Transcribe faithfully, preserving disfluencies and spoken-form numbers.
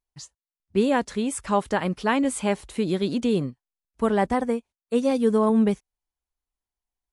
Beatriz kaufte ein kleines Heft für ihre Ideen. Por la tarde, ella ayudó a un vecino